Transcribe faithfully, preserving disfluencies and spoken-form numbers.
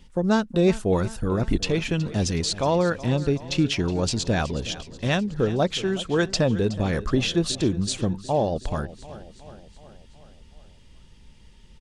From that day forth, her reputation as a scholar and a teacher was established, and her lectures were attended by appreciative students from all parts.